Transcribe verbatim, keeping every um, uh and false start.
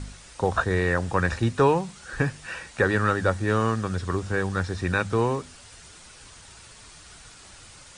coge a un conejito que había en una habitación donde se produce un asesinato